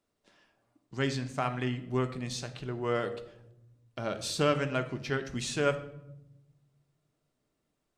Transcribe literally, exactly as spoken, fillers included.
raising family, working in secular work, uh, serving local church. We serve